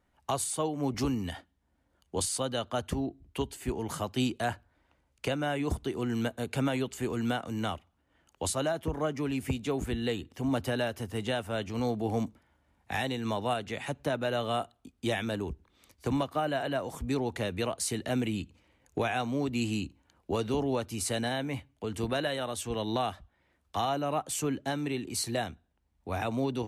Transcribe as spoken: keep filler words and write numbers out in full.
الصوم جنة، والصدقة تطفئ الخطيئة كما يخطئ الماء كما يطفئ الماء النار. وصلاة الرجل في جوف الليل ثم تلا تتجافى جنوبهم عن المضاجع حتى بلغ يعملون. ثم قال: ألا أخبرك برأس الأمر وعموده وذروة سنامه؟ قلت: بلى يا رسول الله. قال: رأس الأمر الإسلام، وعموده